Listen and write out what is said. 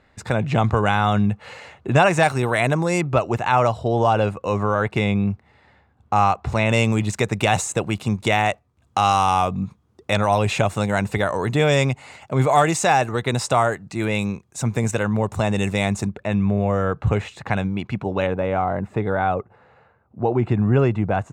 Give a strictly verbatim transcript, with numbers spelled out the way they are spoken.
Just kind of jump around, not exactly randomly, but without a whole lot of overarching uh, planning. We just get the guests that we can get um, and are always shuffling around to figure out what we're doing. And we've already said we're going to start doing some things that are more planned in advance and, and more pushed to kind of meet people where they are and figure out what we can really do best